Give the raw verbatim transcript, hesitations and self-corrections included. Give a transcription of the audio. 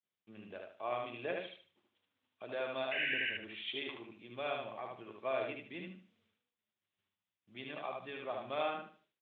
amiller alâ mâ ellefehu şeyhul imâm Abdülgâhid bin bin Abdurrahman